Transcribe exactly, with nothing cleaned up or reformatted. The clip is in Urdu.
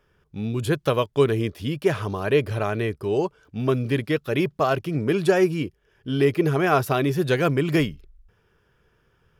مجھے توقع نہیں تھی کہ ہمارے گھرانے کو مندر کے قریب پارکنگ مل جائے گی، لیکن ہمیں آسانی سے جگہ مل گئی۔